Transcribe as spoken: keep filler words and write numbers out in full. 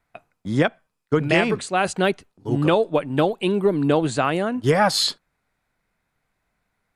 Yep. Good game. Mavericks last night. Luka. No, what? No Ingram, no Zion? Yes.